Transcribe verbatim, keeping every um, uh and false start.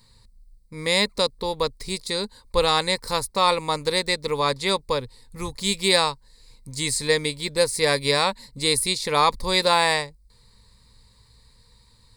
में तत्तो-बत्थी च पुराने खस्ताहाल मंदरै दे दरोआजे उप्पर रुकी गेआ जिसलै मिगी दस्सेआ गेआ जे इस्सी शराप थ्होए दा ऐ।